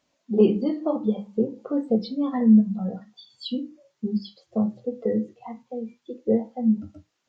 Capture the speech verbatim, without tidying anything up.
Les euphorbiacées possèdent généralement dans leurs tissus une substance laiteuse caractéristique de la famille.